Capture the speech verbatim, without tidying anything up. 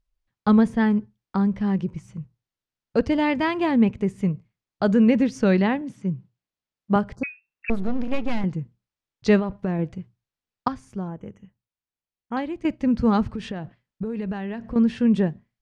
Ama sen anka gibisin. Ötelerden gelmektesin. Adın nedir söyler misin? Baktı, yorgun dile geldi. Cevap verdi. Asla dedi. Hayret ettim tuhaf kuşa, böyle berrak konuşunca.